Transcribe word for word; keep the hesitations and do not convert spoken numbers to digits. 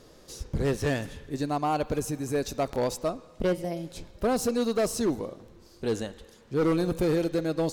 Presente. Edinamária Precidizete da Costa. Presente. Francinildo da Silva. Presente. Gerolino Ferreira de Mendonça